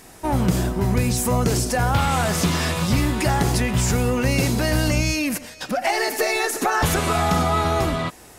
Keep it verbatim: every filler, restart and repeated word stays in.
Reach for the stars, you got to truly believe, but anything is possible.